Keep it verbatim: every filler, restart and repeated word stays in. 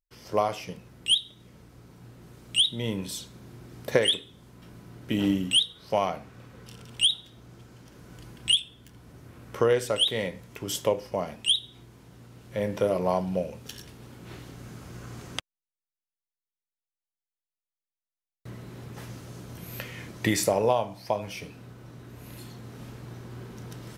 flushing means take B file. Press again to stop file. Enter alarm mode. Disalarm function.